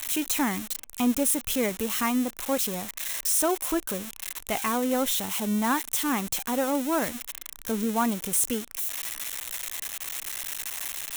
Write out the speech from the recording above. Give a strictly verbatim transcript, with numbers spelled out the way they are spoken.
She turned and disappeared behind the portiere so quickly that Alyosha had not time to utter a word, though he wanted to speak.